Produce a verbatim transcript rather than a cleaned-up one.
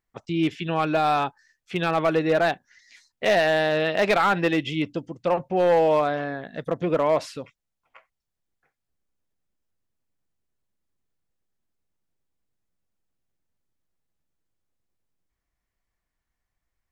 fino alla, fino alla Valle dei Re. È, è grande l'Egitto, purtroppo è, è proprio grosso.